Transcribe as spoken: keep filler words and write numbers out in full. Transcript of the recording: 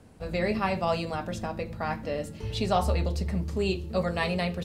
A very high volume laparoscopic practice. She's also able to complete over ninety-nine percent